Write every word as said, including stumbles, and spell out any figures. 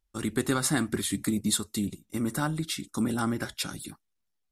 Lo ripeteva sempre i suoi gridi sottili e metallici come lame d'acciaio.